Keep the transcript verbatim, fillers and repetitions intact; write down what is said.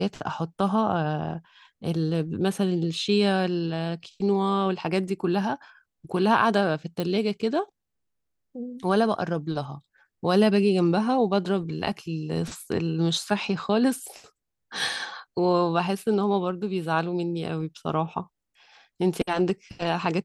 احطها آه، ال- مثلا الشيا الكينوا والحاجات دي كلها، كلها قاعدة في التلاجة كده، مم. ولا بقرب لها ولا باجي جنبها، وبضرب الأكل الص- اللي مش صحي خالص. وبحس ان هما برضو بيزعلوا مني قوي بصراحة. انتي عندك حاجات